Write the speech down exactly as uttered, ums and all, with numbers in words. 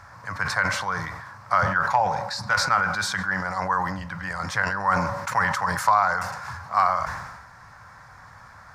and potentially uh, your colleagues. That's not a disagreement on where we need to be on January first, twenty twenty-five. Uh,